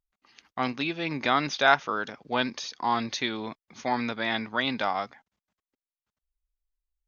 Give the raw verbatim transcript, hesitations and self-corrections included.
On leaving, Gun Stafford went on to form the band Rain Dog.